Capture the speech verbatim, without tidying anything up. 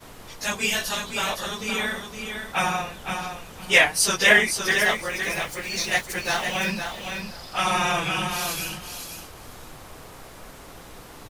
that we had talked about earlier. Um, um, yeah, so there, so there's not really going to release yet for that one. Um,